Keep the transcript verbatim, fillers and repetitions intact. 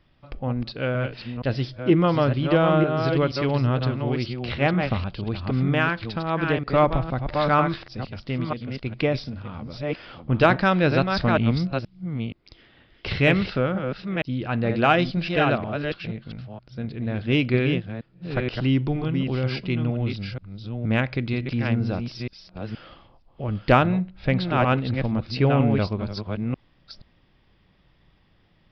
Und äh, dass ich immer mal wieder Situationen hatte, wo ich Krämpfe hatte, wo ich gemerkt habe, der Körper verkrampft sich, nachdem ich etwas gegessen habe. Und da kam der Satz von ihm: Krämpfe, die an der gleichen Stelle auftreten, sind in der Regel Verklebungen oder Stenosen. Merke dir diesen Satz. Und dann fängst du an, Informationen darüber zu finden.